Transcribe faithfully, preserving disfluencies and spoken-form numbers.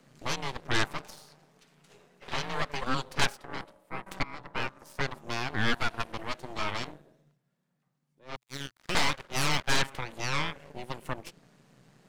We know the prophets. We know what the Old Testament foretold about the Son of Man, all that had been written therein. Well, you heard year after year, even from